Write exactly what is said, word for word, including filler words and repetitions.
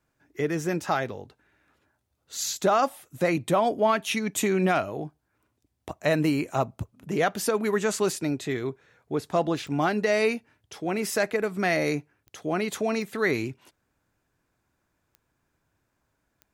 It is entitled Stuff They Don't Want You to Know. And the uh, the episode we were just listening to was published Monday, twenty-second of May, twenty twenty-three.